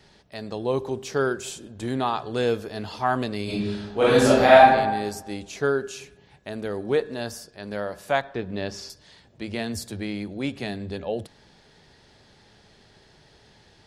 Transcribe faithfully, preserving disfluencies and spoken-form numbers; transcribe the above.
and the local church do not live in harmony, what ends up happening is the church and their witness and their effectiveness begins to be weakened and ultimately